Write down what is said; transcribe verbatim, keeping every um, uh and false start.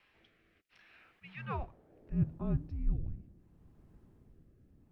But you know that ideally,